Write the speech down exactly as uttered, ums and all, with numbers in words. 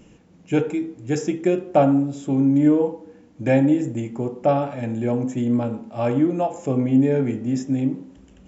Jessica Tan Soon Neo Denis D'Cotta and Leong Chee Mun are you not familiar with these name